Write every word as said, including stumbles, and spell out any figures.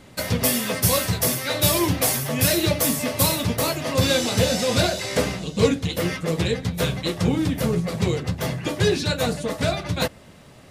Segundo nas forças de cada uma, virei ao psicólogo para o problema resolver. Doutor, tem um problema, me cure por favor. Tu mija na sua cama.